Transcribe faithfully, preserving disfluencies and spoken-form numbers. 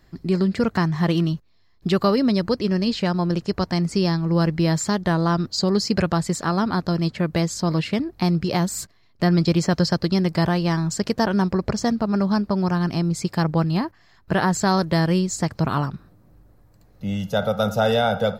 diluncurkan hari ini. Jokowi menyebut Indonesia memiliki potensi yang luar biasa dalam solusi berbasis alam atau Nature-Based Solution, N B S, dan menjadi satu-satunya negara yang sekitar enam puluh persen pemenuhan pengurangan emisi karbonnya berasal dari sektor alam. Di catatan saya ada